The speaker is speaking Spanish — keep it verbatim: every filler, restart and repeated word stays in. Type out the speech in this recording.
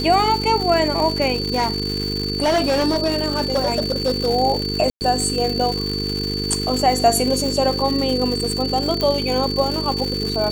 Yo, qué bueno, ok, ya. Claro, yo no me voy a enojar por eso porque tú estás siendo, o sea, estás siendo sincero conmigo, me estás contando todo y yo no me puedo enojar porque tú sabes